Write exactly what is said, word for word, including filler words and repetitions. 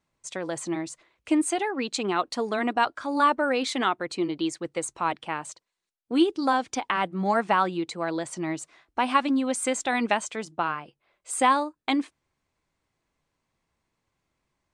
Listeners, consider reaching out to learn about collaboration opportunities with this podcast. We'd love to add more value to our listeners by having you assist our investors buy, sell, and